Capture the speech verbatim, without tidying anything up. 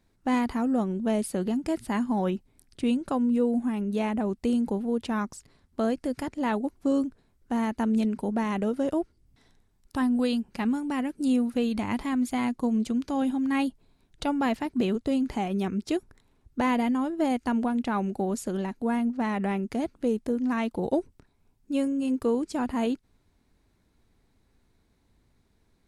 và thảo luận về sự gắn kết xã hội, chuyến công du hoàng gia đầu tiên của vua Charles với tư cách là quốc vương và tầm nhìn của bà đối với Úc. Toàn quyền cảm ơn bà rất nhiều vì đã tham gia cùng chúng tôi hôm nay. Trong bài phát biểu tuyên thệ nhậm chức, bà đã nói về tầm quan trọng của sự lạc quan và đoàn kết vì tương lai của Úc. Nhưng nghiên cứu cho thấy